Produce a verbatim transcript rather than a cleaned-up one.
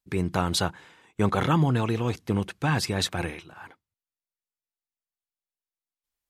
pintaansa, jonka Ramone oli loihtinut pääsiäisväreillään.